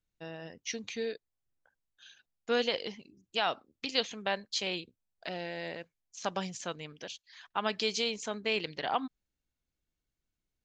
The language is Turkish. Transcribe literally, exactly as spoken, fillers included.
Ee, çünkü böyle ya biliyorsun ben şey e, sabah insanıyımdır ama gece insanı değilimdir ama